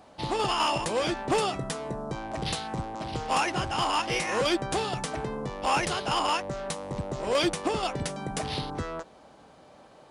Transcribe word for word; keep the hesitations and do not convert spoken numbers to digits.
Hỏi ta ta hỏi hỏi ta ta hỏi